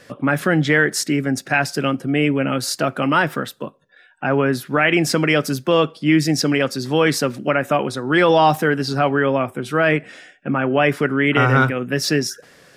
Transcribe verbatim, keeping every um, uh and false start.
My friend Jarrett Stevens passed it on to me when I was stuck on my first book. I was writing somebody else's book, using somebody else's voice of what I thought was a real author. This is how real authors write. And my wife would read it uh-huh. and go, this is